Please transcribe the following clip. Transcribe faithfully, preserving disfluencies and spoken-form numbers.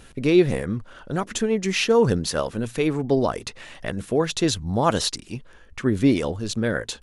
gave him an opportunity to show himself in a favorable light and forced his modesty to reveal his merit.